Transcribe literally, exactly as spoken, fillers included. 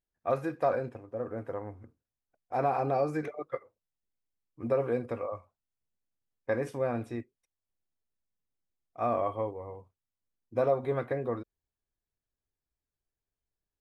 قصدي بتاع الانتر، مدرب الانتر عموما. انا انا قصدي اللي هو ك- مدرب الانتر اه. كان اسمه ايه انا نسيت. اه اه هو هو. ده لو جه مكان جوارديولا.